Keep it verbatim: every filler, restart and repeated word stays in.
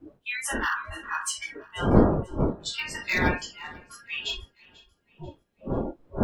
Here's a map of the Patsy Creek building, which gives a fair idea of its range.